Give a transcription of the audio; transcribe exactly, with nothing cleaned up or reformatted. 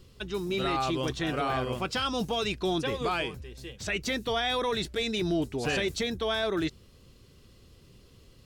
millecinquecento bravo, euro. Bravo. Facciamo un po' di conti. Vai. Conti, sì. seicento euro li spendi in mutuo, sì. seicento euro li